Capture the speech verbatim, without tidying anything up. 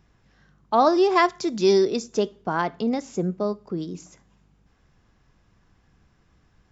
All you have to do is take part in a simple quiz.